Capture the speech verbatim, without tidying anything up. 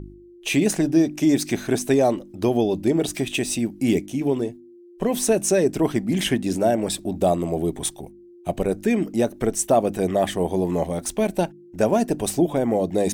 Чи є сліди київських християн до володимирських часів і які вони? Про все це і трохи більше дізнаємось у даному випуску. А перед тим, як представити нашого головного експерта, давайте послухаємо одне із